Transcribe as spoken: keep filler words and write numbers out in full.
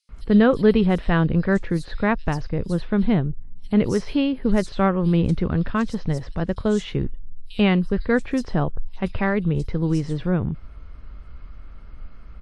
The note Liddy had found in Gertrude's scrap basket was from him, and it was he who had startled me into unconsciousness by the clothes chute, and, with Gertrude's help, had carried me to Louise's room.